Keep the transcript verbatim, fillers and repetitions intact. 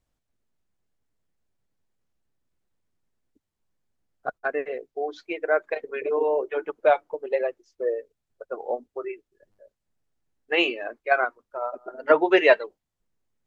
अरे वो उसकी एक रात का एक वीडियो यूट्यूब पे आपको मिलेगा जिसपे मतलब ओमपुरी नहीं है, क्या नाम है उसका, रघुवीर यादव।